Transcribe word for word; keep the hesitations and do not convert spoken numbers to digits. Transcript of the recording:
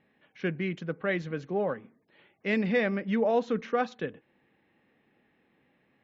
should be to the praise of his glory. In him you also trusted,